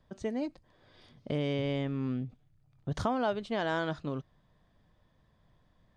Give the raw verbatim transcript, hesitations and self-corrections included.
רצינית. והתחלנו להבין שנייה לאן אנחנו הולכים.